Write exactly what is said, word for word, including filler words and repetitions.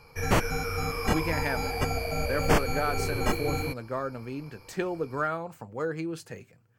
We can't have that. Therefore, that God sent him forth from the Garden of Eden to till the ground from where he was taken.